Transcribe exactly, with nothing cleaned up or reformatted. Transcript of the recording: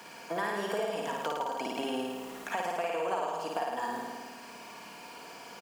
หน้านี้ก็ยังเห็นทำตัวปกติดีใครจะไปรู้เราว่าคิดแบบนั้น